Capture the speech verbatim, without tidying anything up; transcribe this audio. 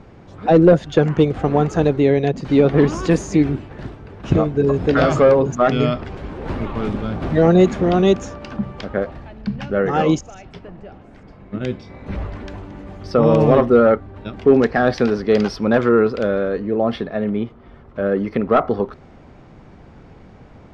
I love jumping from one side of the arena to the others just to kill the, the last one. Yeah. We're on it, we're on it. Okay, there we nice. go. Right. So oh. one of the yep. cool mechanics in this game is whenever uh, you launch an enemy, uh, you can grapple hook